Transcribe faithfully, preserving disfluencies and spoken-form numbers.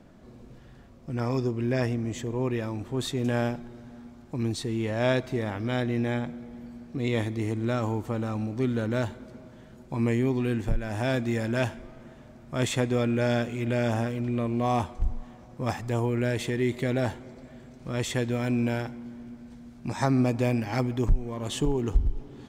ونعوذ بالله من شرور أنفسنا ومن سيئات أعمالنا، من يهده الله فلا مضل له ومن يضلل فلا هادي له، وأشهد أن لا إله إلا الله وحده لا شريك له، وأشهد أن محمدًا عبده ورسوله